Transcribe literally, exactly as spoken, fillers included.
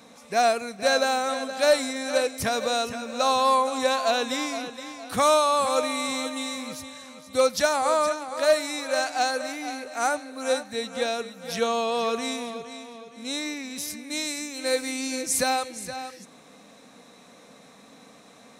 در دلم غیر تولای علی کاری نیست، دو جهان غیر علی امر دگر جاری نیست. می نویسم